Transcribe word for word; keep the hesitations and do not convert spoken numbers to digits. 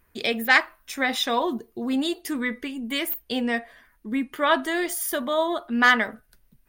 the exact threshold, we need to repeat this in a reproducible manner.